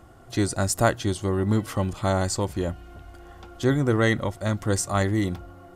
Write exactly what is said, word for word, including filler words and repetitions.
and statues were removed from Hagia Sophia. During the reign of Empress Irene,